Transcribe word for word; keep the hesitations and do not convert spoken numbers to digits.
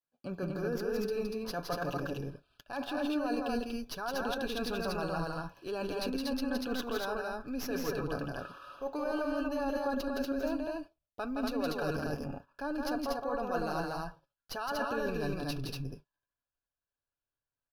ఇంకా గర్ల్స్ గురించి చెప్పక్కర్లేదు. యాక్చువల్లీ వాళ్ళకి చాలా రెస్ట్రిక్షన్స్ ఉండడం వల్ల ఇలాంటి చిన్న చిన్న టూర్స్ కూడా మిస్ అయిపోతుంటారు. ఒకవేళ ముందే ఆలోచించుకుంటే పంపించేవాళ్ళు కాదేమో, కానీ చెప్పకపోవడం వల్ల చాలా థ్రిల్లింగ్ అనిపించింది.